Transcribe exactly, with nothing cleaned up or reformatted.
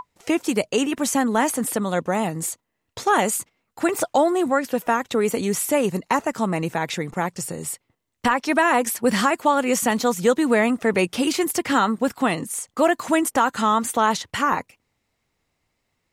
fifty to eighty percent less than similar brands. Plus, Quince only works with factories that use safe and ethical manufacturing practices. Pack your bags with high-quality essentials you'll be wearing for vacations to come with Quince. Go to quince.com slash pack